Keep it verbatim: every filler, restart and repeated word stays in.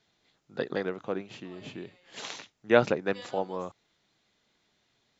like like the recording she she theirs like damn formal